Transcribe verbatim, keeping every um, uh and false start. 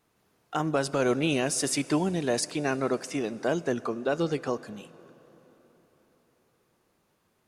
Ambas baronías se sitúan en la esquina noroccidental del condado de Kilkenny.